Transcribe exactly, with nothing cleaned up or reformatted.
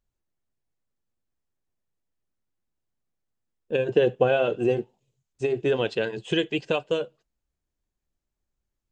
Evet, evet, bayağı zevk, zevkli bir maç yani. Sürekli iki tarafta